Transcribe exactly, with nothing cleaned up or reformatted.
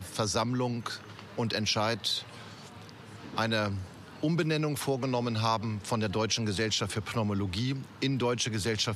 Versammlung und Entscheid eine Umbenennung vorgenommen haben von der Deutschen Gesellschaft für Pneumologie in Deutsche Gesellschaft